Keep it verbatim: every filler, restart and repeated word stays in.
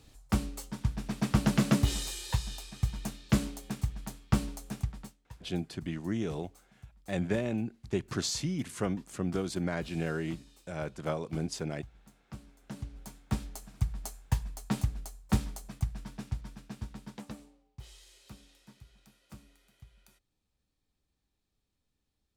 To be real, and then they proceed from from those imaginary uh, developments. And I